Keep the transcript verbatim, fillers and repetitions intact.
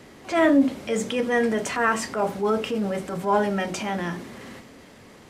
is given the task of working with the volume antenna.